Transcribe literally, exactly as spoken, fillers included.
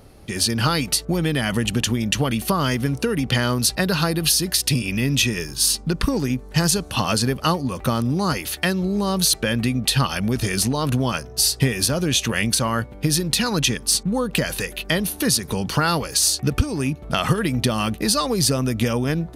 inches in height. Women average between twenty-five and thirty pounds and a height of sixteen inches. The Puli has a positive outlook on life and loves spending time with his loved ones. His other strengths are his intelligence, work ethic, and physical prowess. The Puli, a herding dog, is always on the go and